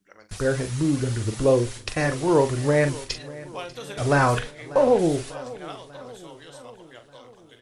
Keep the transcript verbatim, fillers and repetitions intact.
Bear had moved under the blow. Tad whirled and ran aloud. Oh!